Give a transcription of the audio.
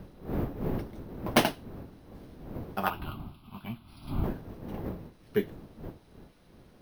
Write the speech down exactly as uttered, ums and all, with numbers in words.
Abarca, okay? Big